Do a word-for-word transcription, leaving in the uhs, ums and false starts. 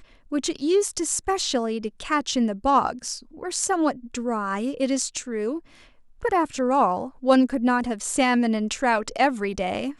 which it used especially to catch in the bogs, were somewhat dry, it is true, but after all, one could not have salmon and trout every day.